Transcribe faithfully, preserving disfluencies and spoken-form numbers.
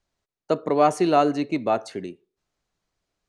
तब प्रवासी लाल जी की बात छिड़ी।